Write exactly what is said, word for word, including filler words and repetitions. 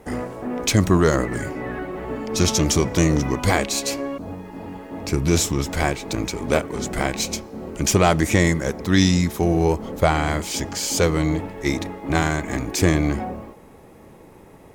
temporarily, just until things were patched, till this was patched, until that was patched, until I became at three, four, five, six, seven, eight, nine, and ten